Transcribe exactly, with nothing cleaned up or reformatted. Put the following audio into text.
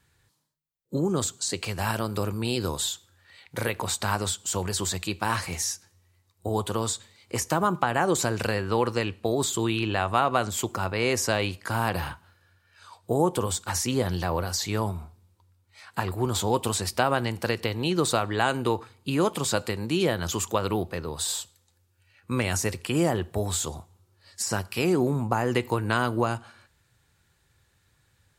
Unos se quedaron dormidos, recostados sobre sus equipajes. Otros estaban parados alrededor del pozo y lavaban su cabeza y cara. Otros hacían la oración. Algunos otros estaban entretenidos hablando y otros atendían a sus cuadrúpedos. Me acerqué al pozo, saqué un balde con agua